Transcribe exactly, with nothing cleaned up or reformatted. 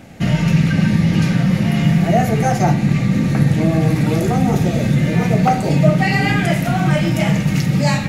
Allá su casa, con su hermano, hermano Paco. ¿Por qué agarraron la escoba amarilla? Ya.